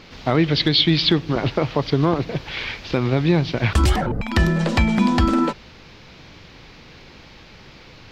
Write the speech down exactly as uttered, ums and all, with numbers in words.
Ah oui, parce que je suis souple, alors forcément, ça me va bien ça.